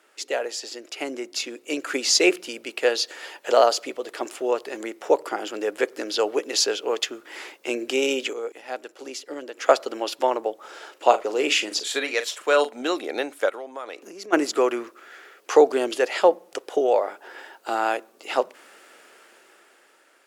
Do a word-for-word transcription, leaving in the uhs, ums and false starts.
Status is intended to increase safety because it allows people to come forth and report crimes when they're victims or witnesses, or to engage or have the police earn the trust of the most vulnerable populations. The city gets twelve million dollars in federal money. These monies go to programs that help the poor, uh, help